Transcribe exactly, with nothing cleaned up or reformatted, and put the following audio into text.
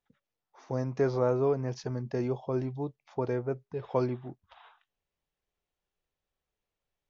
Fue enterrado en el Cementerio Hollywood Forever de Hollywood.